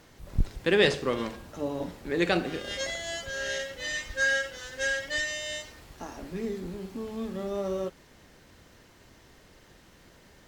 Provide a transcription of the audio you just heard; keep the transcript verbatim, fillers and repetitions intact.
Pervers bro. Oh. Det kan...